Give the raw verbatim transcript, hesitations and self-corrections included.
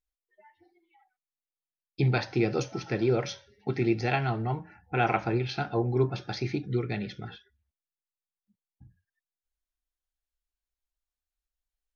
Investigadors posteriors utilitzaren el nom per a referir-se a un grup específic d'organismes.